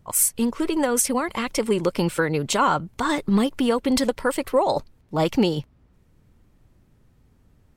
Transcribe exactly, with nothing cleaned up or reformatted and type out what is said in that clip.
including those who aren't actively looking for a new job, but might be open to the perfect role, like me.